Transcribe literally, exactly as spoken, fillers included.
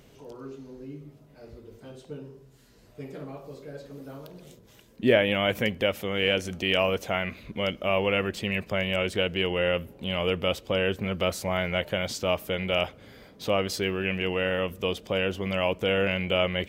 scorers in the league as a defenseman, thinking about those guys coming down? Yeah, you know, I think definitely as a D all the time, what, uh, whatever team you're playing, you always got to be aware of, you know, their best players and their best line and that kind of stuff. And uh, so obviously we're going to be aware of those players when they're out there and uh, make